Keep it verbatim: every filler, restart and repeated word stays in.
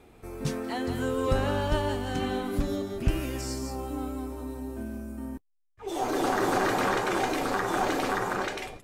And the world will be small.